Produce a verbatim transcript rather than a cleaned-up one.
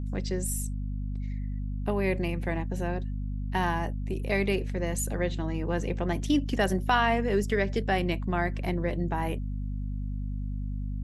which is a weird name for an episode. Uh, the air date for this originally was April nineteenth, two thousand five. It was directed by Nick Mark and written by